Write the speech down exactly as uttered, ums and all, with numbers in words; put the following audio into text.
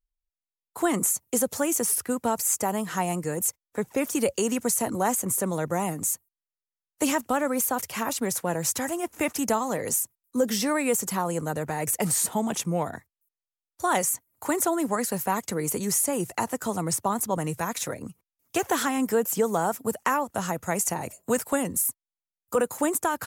Quince is a place to scoop up stunning high-end goods for fifty to eighty percent less than similar brands. They have buttery soft cashmere sweaters starting at fifty dollars, luxurious Italian leather bags, and so much more. Plus, Quince only works with factories that use safe, ethical, and responsible manufacturing. Get the high-end goods you'll love without the high price tag with Quince. Go to quince dot